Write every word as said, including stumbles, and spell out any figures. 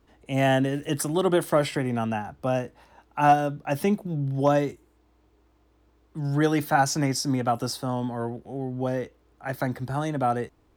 And it, it's a little bit frustrating on that. But uh, I think what really fascinates me about this film, or or what I find compelling about it,